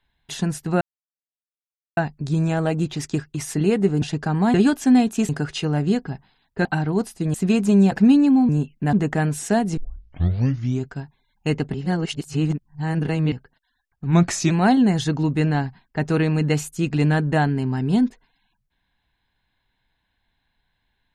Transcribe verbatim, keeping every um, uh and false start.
Большинство генеалогических исследований нашей команде удается найти в человека, как о родственнике, сведения к минимуму на до конца девятнадцатого века. Это привело Стивен Андремек. Максимальная же глубина, которой мы достигли на данный момент,